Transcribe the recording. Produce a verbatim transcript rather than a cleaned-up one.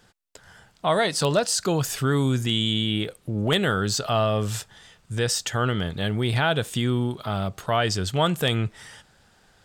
All right, so let's go through the winners of this tournament. And we had a few uh, prizes. One thing